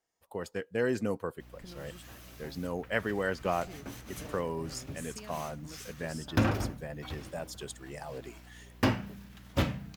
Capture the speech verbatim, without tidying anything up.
of course, there there is no perfect place, right? There's no, everywhere's got its pros and its cons, advantages, disadvantages. That's just reality.